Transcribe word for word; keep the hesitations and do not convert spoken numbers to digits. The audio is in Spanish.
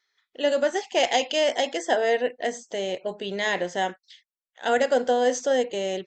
Lo que pasa es que hay que, hay que saber, este, opinar, o sea, ahora con todo esto de que el